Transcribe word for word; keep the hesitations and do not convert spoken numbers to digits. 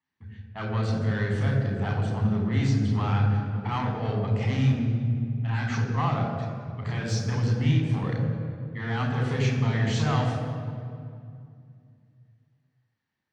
That wasn't very effective. That was one of the reasons why the Powerball became an actual product, because there was a need for it. You're out there fishing by yourself